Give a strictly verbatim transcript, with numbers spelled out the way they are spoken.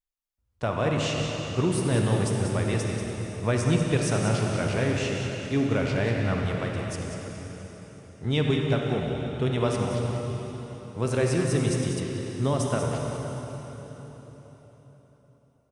Товарищи, грустная новость на повестке. Возник персонаж угрожающий и угрожает нам не по-детски. Не быть такому, то невозможно. Возразил заместитель, но осторожно.